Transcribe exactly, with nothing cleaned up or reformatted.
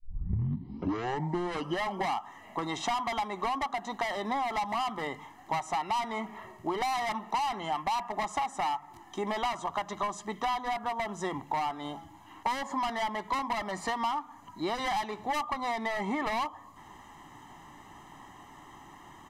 Kuondoa jangwa kwenye shamba la migomba katika eneo la Mwambe kwa Sanani, wilaya ya Mkoani, ambapo kwa sasa kimelazwa katika hospitali ya Abdallah Mzee Mkoani. Othman Amekombo amesema yeye alikuwa kwenye eneo hilo